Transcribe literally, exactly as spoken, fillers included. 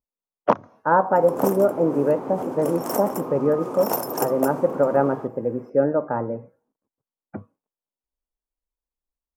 Ha aparecido en diversas revistas y periódicos, además de programas de televisión locales.